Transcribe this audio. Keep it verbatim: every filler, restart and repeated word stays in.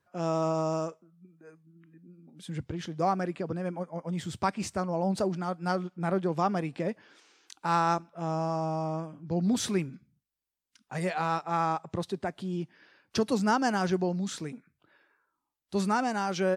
uh, myslím, že prišli do Ameriky, alebo neviem, on, oni sú z Pakistanu, ale on sa už na, na, narodil v Amerike a uh, bol muslim. A, je, a, a proste taký, čo to znamená, že bol muslim? To znamená, že